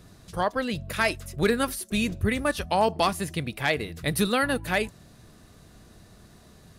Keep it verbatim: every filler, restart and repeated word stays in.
properly kite. With enough speed, pretty much all bosses can be kited. And to learn a kite,